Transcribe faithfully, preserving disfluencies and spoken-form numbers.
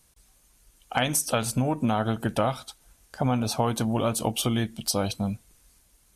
Einst als Notnagel gedacht, kann man es heute wohl als obsolet bezeichnen.